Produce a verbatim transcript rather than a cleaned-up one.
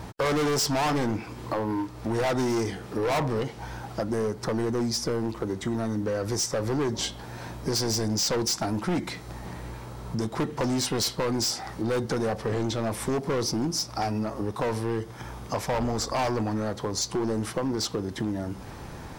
Early this morning, um, we had a robbery at the Toledo Eastern Credit Union in Bella Vista Village. This is in South Stand Creek. The quick police response led to the apprehension of four persons and recovery of almost all the money that was stolen from this credit union.